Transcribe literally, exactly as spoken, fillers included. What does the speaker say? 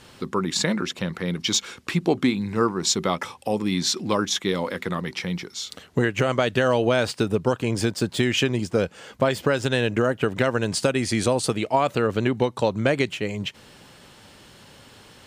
the Bernie Sanders campaign of just people being nervous about all these large-scale economic changes. We're joined by Darrell West of the Brookings Institution. He's the Vice President and Director of Governance Studies. He's also the author of a new book called Mega Change.